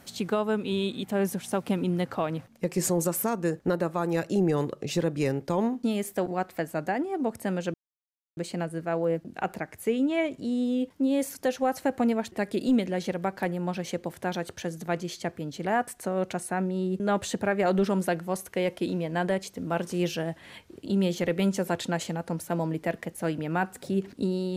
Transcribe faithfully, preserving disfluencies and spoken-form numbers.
ścigowym i, i to jest już całkiem inny koń. Jakie są zasady nadawania imion źrebiętom? Nie jest to łatwe zadanie, bo chcemy, żeby się nazywały atrakcyjnie i nie jest to też łatwe, ponieważ takie imię dla źrebaka nie może się powtarzać przez dwadzieścia pięć lat, co czasami no, przyprawia o dużą zagwozdkę, jakie imię nadać, tym bardziej, że imię źrebięcia zaczyna się na tą samą literkę co imię matki i